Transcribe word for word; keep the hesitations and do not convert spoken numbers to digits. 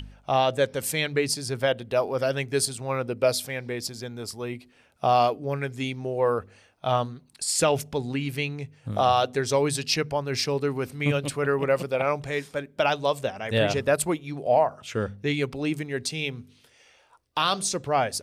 uh, that the fan bases have had to deal with. I think this is one of the best fan bases in this league. Uh, one of the more um, self-believing. Mm. Uh, there's always a chip on their shoulder with me on Twitter or whatever that I don't pay. But but I love that. I yeah. appreciate it. That's what you are. Sure. That you believe in your team. I'm surprised.